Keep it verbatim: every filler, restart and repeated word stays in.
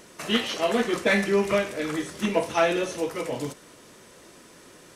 Each, I'd like to thank Gilbert and his team of tireless workers for